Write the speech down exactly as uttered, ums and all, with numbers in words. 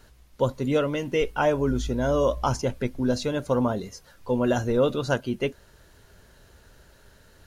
Posteriormente ha evolucionado hacia especulaciones formales, como las de otros arquitectos.